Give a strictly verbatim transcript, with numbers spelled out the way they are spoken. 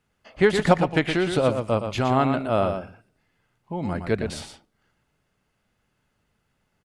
Here's a couple pictures of, of John. Uh, oh my goodness.